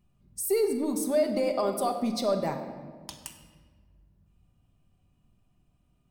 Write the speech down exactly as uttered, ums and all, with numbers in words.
Six books wey dey on top each other.